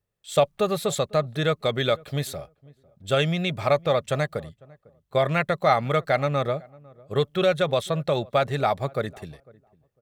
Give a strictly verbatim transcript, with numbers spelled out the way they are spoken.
ସପ୍ତଦଶ ଶତାବ୍ଦୀର କବି ଲକ୍ଷ୍ମିଶ ଜୈମିନୀ ଭାରତ ରଚନା କରି କର୍ଣ୍ଣାଟକ ଆମ୍ରକାନନର 'ଋତୁରାଜ ବସନ୍ତ' ଉପାଧି ଲାଭ କରିଥିଲେ ।